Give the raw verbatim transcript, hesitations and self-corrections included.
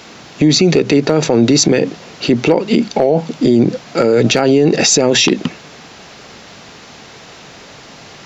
Using the data from this map, he plotted it all in a giant Excel sheet.